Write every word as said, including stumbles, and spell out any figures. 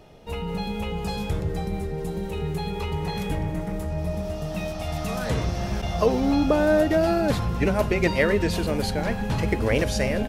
Oh my gosh! You know how big an area this is on the sky? Take a grain of sand,